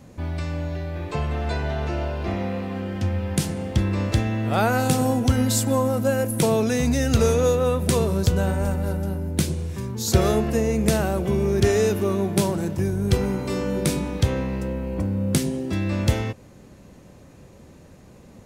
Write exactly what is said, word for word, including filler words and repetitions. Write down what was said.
I always swore that falling in love was not something I would ever want to do.